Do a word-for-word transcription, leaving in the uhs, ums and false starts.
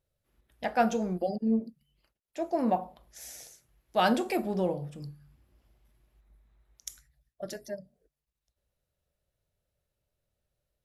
약간 좀 멍, 조금 막, 뭐 안 좋게 보더라고, 좀. 어쨌든,